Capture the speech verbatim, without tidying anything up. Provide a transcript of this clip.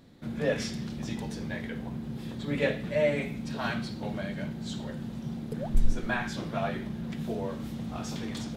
This is equal to negative one. So we get A times omega squared. This is the maximum value for uh, something in